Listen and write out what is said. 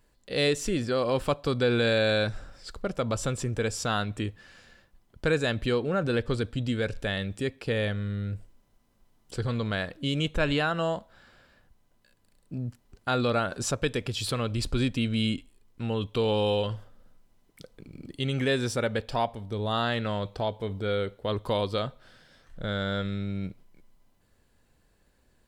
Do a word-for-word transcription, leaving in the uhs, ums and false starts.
E sì, ho fatto delle scoperte abbastanza interessanti. Per esempio, una delle cose più divertenti è che, secondo me, in italiano... Allora, sapete che ci sono dispositivi molto... In inglese sarebbe top of the line o top of the qualcosa. Um,